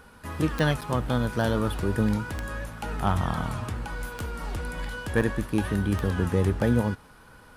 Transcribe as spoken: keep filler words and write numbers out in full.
Click the next button at lalabas po itong uh, verification dito. Be-verify nyo kung